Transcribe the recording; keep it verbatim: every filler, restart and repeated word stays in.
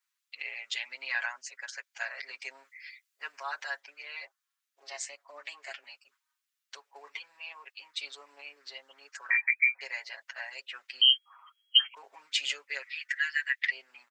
Gemini आराम से कर सकता है। लेकिन जब बात आती है जैसे कोडिंग करने की, तो कोडिंग में और इन चीज़ों में जेमिनी थोड़ा रह जाता है, क्योंकि वो उन चीज़ों पे अभी इतना ज़्यादा ट्रेन नहीं